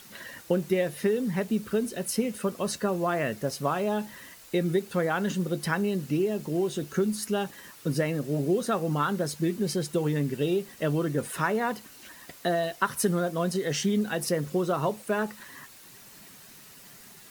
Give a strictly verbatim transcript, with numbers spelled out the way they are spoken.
Und der Film Happy Prince erzählt von Oscar Wilde. Das war ja im viktorianischen Britannien der große Künstler und sein großer Roman Das Bildnis des Dorian Gray. Er wurde gefeiert, äh, achtzehnhundertneunzig erschienen als sein Prosa-Hauptwerk.